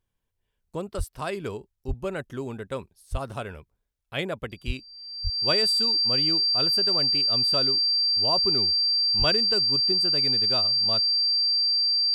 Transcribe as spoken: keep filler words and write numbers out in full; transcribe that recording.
కొంత స్థాయిలో ఉబ్బనట్లు ఉండటం సాధారణం, అయినప్పటికీ వయస్సు మరియు అలసట వంటి అంశాలు వాపును మరింత గుర్తించదగినదిగా మార్చ